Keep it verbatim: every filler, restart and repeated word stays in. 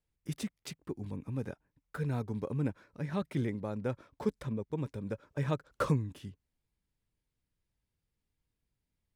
ꯏꯆꯤꯛ-ꯆꯤꯛꯄ ꯎꯃꯪ ꯑꯃꯗ ꯀꯅꯥꯒꯨꯝꯕ ꯑꯃꯅ ꯑꯩꯍꯥꯛꯀꯤ ꯂꯦꯡꯕꯥꯟꯗ ꯈꯨꯠ ꯊꯝꯂꯛꯄ ꯃꯇꯝꯗ ꯑꯩꯍꯥꯛ ꯈꯪꯈꯤ ꯫